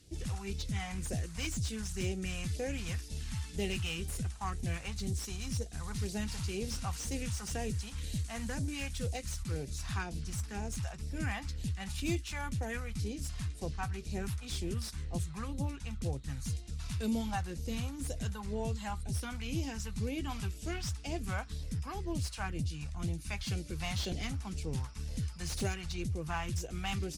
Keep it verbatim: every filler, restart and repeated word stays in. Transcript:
which ends this Tuesday, May thirtieth, delegates, partner agencies, representatives of civil society, and W H O experts have discussed current and future priorities for public health issues of global importance. Among other things, the World Health Assembly has agreed on the first ever global strategy on infection prevention and control. The strategy provides member